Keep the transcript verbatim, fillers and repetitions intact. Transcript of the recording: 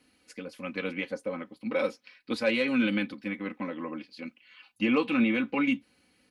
Es que las fronteras viejas estaban acostumbradas. Entonces ahí hay un elemento que tiene que ver con la globalización. Y el otro a nivel político